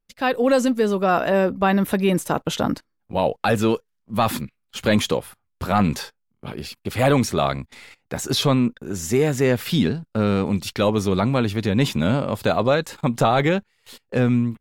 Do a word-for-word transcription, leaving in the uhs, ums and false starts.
Oder sind wir sogar äh, bei einem Vergehenstatbestand? Wow, also Waffen, Sprengstoff, Brand, Gefährdungslagen. Das ist schon sehr, sehr viel. Äh, und ich glaube, so langweilig wird ja nicht, ne? Auf der Arbeit am Tage. Ähm,